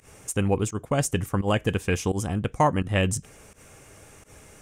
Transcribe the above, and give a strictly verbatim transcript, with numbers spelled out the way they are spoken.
than what was requested from elected officials and department heads.